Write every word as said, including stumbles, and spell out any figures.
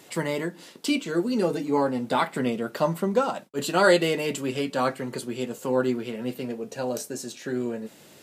Doctrinator. Teacher, we know that you are an indoctrinator come from God. Which in our day and age we hate doctrine because we hate authority, we hate anything that would tell us this is true and